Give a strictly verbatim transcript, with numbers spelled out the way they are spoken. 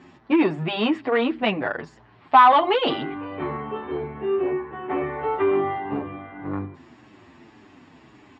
Use these three fingers. Follow me.